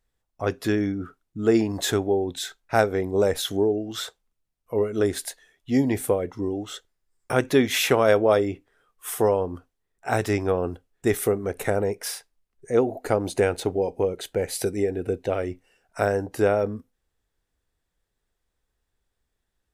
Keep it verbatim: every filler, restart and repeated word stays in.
I do lean towards having less rules, or at least unified rules. I do shy away from adding on different mechanics. It all comes down to what works best at the end of the day. And um,